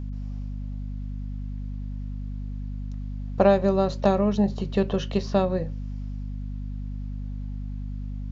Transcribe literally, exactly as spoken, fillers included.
правила осторожности тетушки совы